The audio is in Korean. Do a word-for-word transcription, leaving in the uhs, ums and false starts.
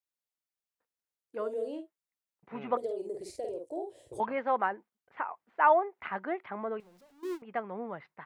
연웅이 부주방정이 있는 그 시장이었고 거기에서 만 사, 싸온 닭을 장만옥이 먼저 이 닭 너무 맛있다.